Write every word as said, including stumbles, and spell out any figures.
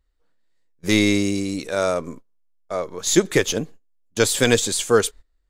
The um, uh, Soup Kitchen just finished its first